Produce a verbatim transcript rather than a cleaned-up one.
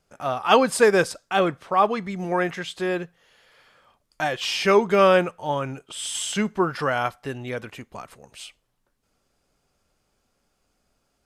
Uh, I would say this. I would probably be more interested at Shogun on Super Draft than the other two platforms.